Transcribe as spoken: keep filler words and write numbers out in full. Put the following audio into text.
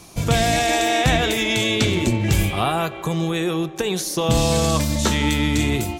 Pele, ah, como eu tenho sorte.